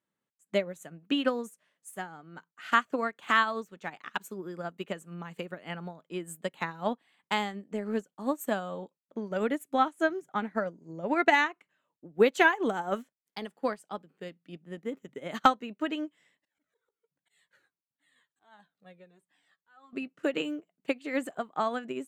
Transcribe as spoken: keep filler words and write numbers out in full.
There were some beetles, some Hathor cows, which I absolutely love because my favorite animal is the cow. And there was also lotus blossoms on her lower back, which I love. And of course, I'll be, be, be, be, be I'll be putting, oh my goodness, I'll be putting pictures of all of these